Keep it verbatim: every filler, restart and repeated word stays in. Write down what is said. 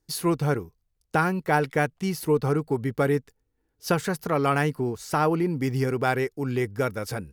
स्रोतहरू ताङ कालका ती स्रोतहरूको विपरीत सशस्त्र लडाइँको साओलिन विधिहरूबारे उल्लेख गर्दछन्।